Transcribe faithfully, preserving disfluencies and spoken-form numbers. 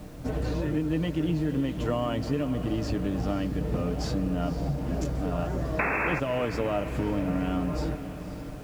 They, they make it easier to make drawings. They don't make it easier to design good boats. And uh, uh, there's always a lot of fooling around.